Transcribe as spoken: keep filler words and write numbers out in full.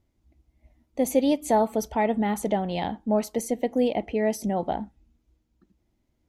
The city itself was part of Macedonia, more specifically Epirus Nova.